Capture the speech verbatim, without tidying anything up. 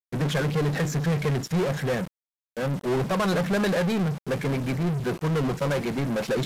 ما اكذبش عليك، هي اللي تحس فيها كانت في افلام، فاهم؟ وطبعا الافلام القديمه، لكن الجديد كل اللي طالع جديد ما تلاقيش